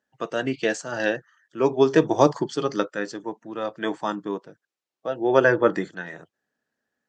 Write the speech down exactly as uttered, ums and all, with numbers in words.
पता नहीं कैसा है, लोग बोलते हैं बहुत खूबसूरत लगता है जब वो पूरा अपने उफान पे होता है। पर वो वाला एक बार देखना है यार।